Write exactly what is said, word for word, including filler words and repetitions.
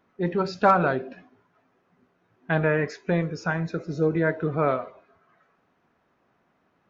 It was starlight, and I explained the signs of the zodiac to her.